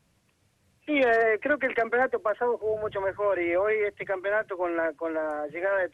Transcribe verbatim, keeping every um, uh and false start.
Sí, eh, creo que el campeonato pasado jugó mucho mejor y hoy este campeonato con la con la llegada de